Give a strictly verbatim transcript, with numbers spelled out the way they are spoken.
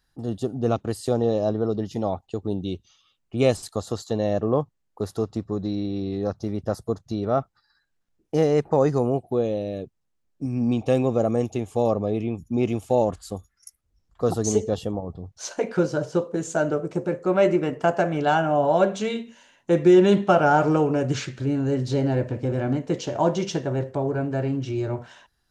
del gi- della pressione a livello del ginocchio, quindi riesco a sostenerlo, questo tipo di attività sportiva, e poi comunque mi tengo veramente in forma, mi, rin- mi rinforzo, Ma cosa che mi se- piace molto. sai cosa sto pensando? Perché per come è diventata Milano oggi, è bene impararlo una disciplina del genere, perché veramente c'è, oggi c'è da aver paura di andare in giro.